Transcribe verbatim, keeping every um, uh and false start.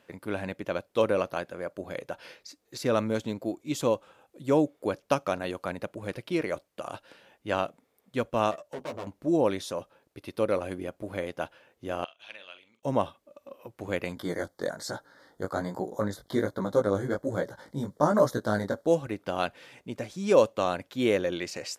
kyllähän ne pitävät todella taitavia puheita. Siellä on myös niin kuin iso joukkue takana, joka niitä puheita kirjoittaa. Ja jopa Obaman puoliso piti todella hyviä puheita ja hänellä oli oma puheiden kirjoittajansa, joka niin kuin onnistui kirjoittamaan todella hyviä puheita. Niihin panostetaan, niitä pohditaan, niitä hiotaan kielellisesti.